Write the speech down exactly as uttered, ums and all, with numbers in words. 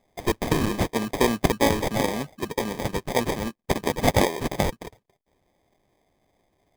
The two intend to both know that any other continent is a power.